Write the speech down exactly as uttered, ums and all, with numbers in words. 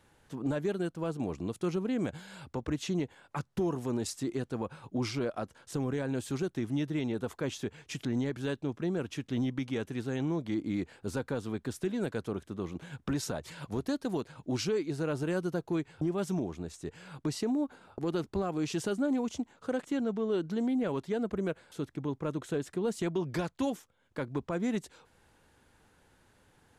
Наверное, это возможно. Но в то же время, по причине оторванности этого уже от самого реального сюжета и внедрения это в качестве чуть ли не обязательного примера, чуть ли не беги, отрезай ноги и заказывай костыли, на которых ты должен плясать. Вот это вот уже из разряда такой невозможности. Посему вот это плавающее сознание очень характерно было для меня. Вот я, например, все-таки был продукт советской власти, я был готов как бы поверить